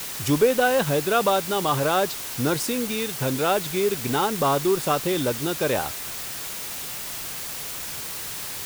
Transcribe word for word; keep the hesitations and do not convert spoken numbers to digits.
ઝુબેદાએ હૈદરાબાદના મહારાજ નરસિંગિર ધનરાજગિર જ્ઞાન બહાદુર સાથે લગ્ન કર્યા.